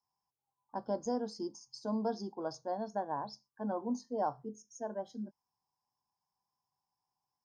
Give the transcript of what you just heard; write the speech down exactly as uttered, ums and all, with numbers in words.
Aquests aerocists són vesícules plenes de gas que en alguns feòfits serveixen de filtre.